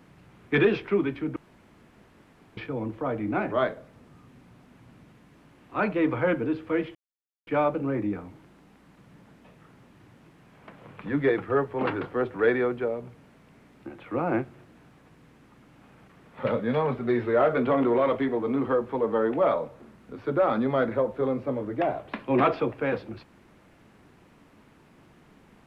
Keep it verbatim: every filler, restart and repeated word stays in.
It is true that you do a show on Friday night. Right. I gave Herbert his first job in radio. You gave Herb Fuller his first radio job? That's right. Well, you know, Mister Beasley, I've been talking to a lot of people that knew Herb Fuller very well. Uh, sit down. You might help fill in some of the gaps. Oh, not so fast, Mister